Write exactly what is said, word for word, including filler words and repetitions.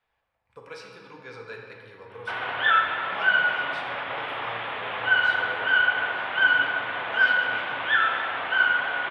Попросите друга задать такие вопросы.